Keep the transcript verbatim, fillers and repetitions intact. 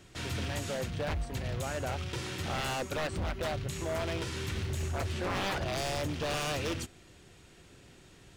There's the mangrove jacks in there later. Uh, but I snuck out this morning offshore, and uh, it's